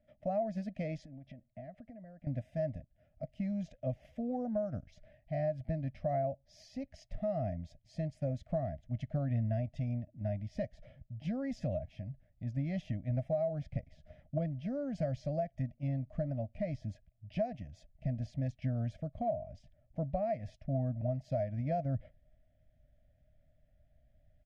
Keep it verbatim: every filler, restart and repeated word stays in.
Flowers is a case in which an African-American defendant accused of four murders has been to trial six times since those crimes, which occurred in nineteen ninety-six. Jury selection is the issue in the Flowers case. When jurors are selected in criminal cases, judges can dismiss jurors for cause, for bias toward one side or the other,